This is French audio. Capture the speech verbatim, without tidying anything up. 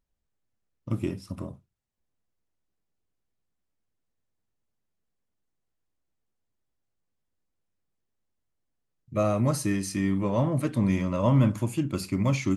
Ok, sympa. Bah moi c'est c'est ouais, vraiment en fait on est on a vraiment le même profil parce que moi je suis